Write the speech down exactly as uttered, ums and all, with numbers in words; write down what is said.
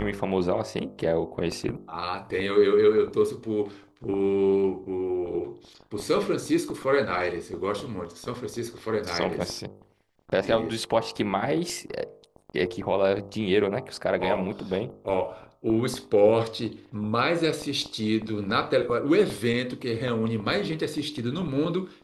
filme famosão assim, que é o conhecido. Ah, tem. Eu, eu, eu, eu torço por, por, por, por São Francisco forty-niners. Eu gosto muito. São Francisco São forty-niners. Francisco. Parece que é um dos Isso. esportes que mais é, é que rola dinheiro, né? Que os caras ganham Ó, muito bem. ó, o esporte mais assistido na tele, o evento que reúne mais gente assistida no mundo